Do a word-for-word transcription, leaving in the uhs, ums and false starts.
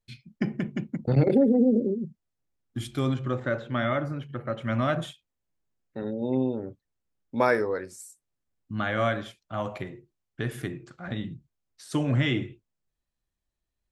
Estou nos profetas maiores ou nos profetas menores? Hum, maiores. Maiores? Ah, ok. Perfeito. Aí. Sou um rei?